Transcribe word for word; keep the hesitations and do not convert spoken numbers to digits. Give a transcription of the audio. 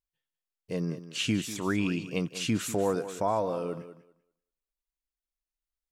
in Q three, in Q four that followed,